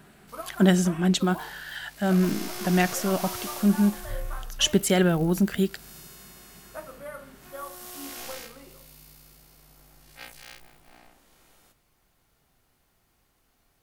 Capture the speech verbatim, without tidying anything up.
Und das ist auch manchmal, ähm, da merkst du auch die Kunden, speziell bei Rosenkrieg,